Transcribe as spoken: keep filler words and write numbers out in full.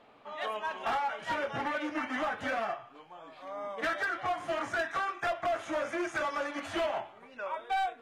Ah, c'est pour moi, il dit là. Quelqu'un peut forcer, quand tu n'as pas choisi, c'est la malédiction. Amen.